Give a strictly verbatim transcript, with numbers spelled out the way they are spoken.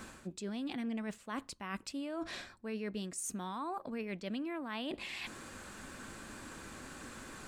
doing, and I'm going to reflect back to you where you're being small, where you're dimming your light.